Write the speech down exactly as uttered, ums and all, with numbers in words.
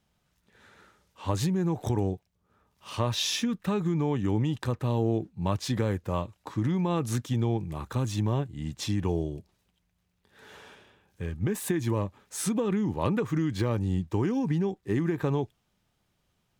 はじめの頃、ハッシュタグの読み方を間違えた車好きの中島一郎。えメッセージはスバルワンダフルジャーニー土曜日のエウレカの